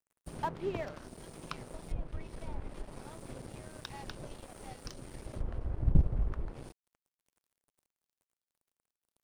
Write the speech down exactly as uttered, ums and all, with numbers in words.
Up here.